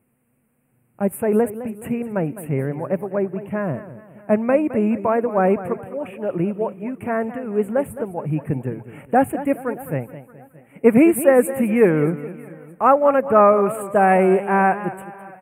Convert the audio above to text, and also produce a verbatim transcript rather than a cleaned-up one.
I'd say let's be teammates here in whatever way we can. And maybe, by the way, proportionately, what you can do is less than what he can do. That's a different thing. If he says to you, I want to go stay at the